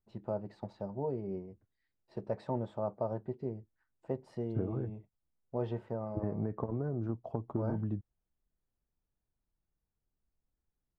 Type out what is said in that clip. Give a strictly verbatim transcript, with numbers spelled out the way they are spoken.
petit peu avec son cerveau et cette action ne sera pas répétée. En fait, C'est vrai. c'est... Moi, j'ai fait Mais, un... mais quand même, je crois que Ouais. l'oubli